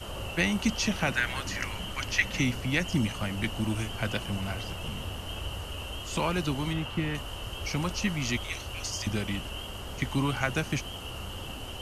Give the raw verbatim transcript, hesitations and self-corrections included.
و اینکه چه خدماتی رو با چه کیفیتی میخوایم به گروه هدفمون عرضه کنیم. سوال دوم اینه که شما چه ویژگی خاصی دارید که گروه هدف